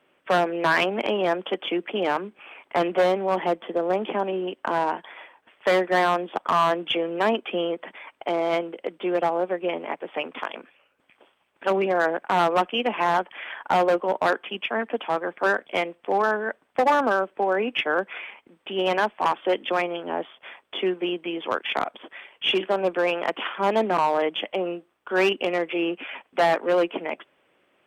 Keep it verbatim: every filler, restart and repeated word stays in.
from nine a.m. to two p.m., and then we'll head to the Linn County uh, Fairgrounds on June nineteenth and do it all over again at the same time. So we are uh, lucky to have a local art teacher and photographer and for, former four H-er, Deanna Fawcett, joining us to lead these workshops. She's going to bring a ton of knowledge and great energy that really connects